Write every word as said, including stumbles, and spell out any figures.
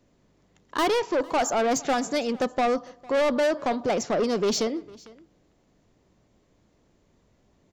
Are there food courts or restaurants near Interpol Global Complex for Innovation?